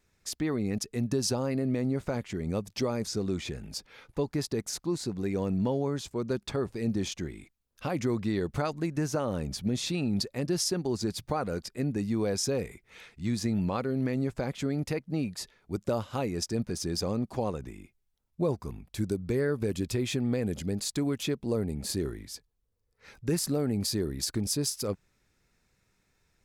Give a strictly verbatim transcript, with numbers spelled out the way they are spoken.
Experience in design and manufacturing of drive solutions, focused exclusively on mowers for the turf industry. Hydrogear proudly designs, machines, and assembles its products in the U S A, using modern manufacturing techniques with the highest emphasis on quality. Welcome to the Bayer Vegetation Management Stewardship Learning Series. This learning series consists of